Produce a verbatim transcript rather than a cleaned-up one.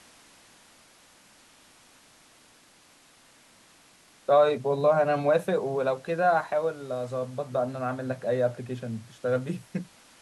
طيب والله انا موافق، ولو كده هحاول اظبط بقى ان انا اعمل لك اي ابلكيشن تشتغل بيه.